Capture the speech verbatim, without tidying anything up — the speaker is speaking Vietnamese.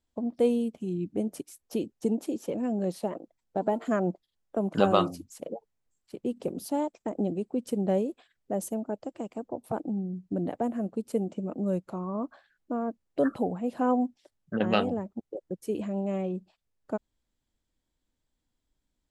công ty thì bên chị, chị chính chị sẽ là người soạn và ban hành, đồng Dạ thời vâng. chị sẽ chị đi kiểm soát lại những cái quy trình đấy, là xem coi tất cả các bộ phận mình đã ban hành quy trình thì mọi người có uh, tuân thủ hay không. Dạ Đấy vâng. là công việc của chị hàng ngày.